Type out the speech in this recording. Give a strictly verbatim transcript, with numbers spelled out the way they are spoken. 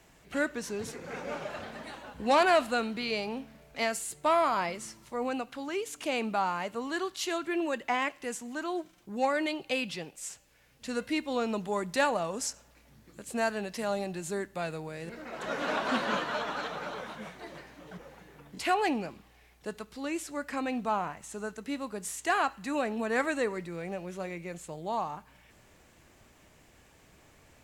purposes. One of them being as spies, for when the police came by, the little children would act as little warning agents to the people in the bordellos. That's not an Italian dessert, by the way. Telling them that the police were coming by so that the people could stop doing whatever they were doing that was like against the law